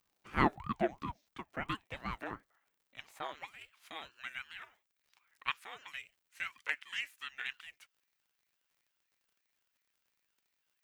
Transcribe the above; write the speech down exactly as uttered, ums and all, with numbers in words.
have attempted to predict the weather informally for millennia, and formally since at least the nineteenth.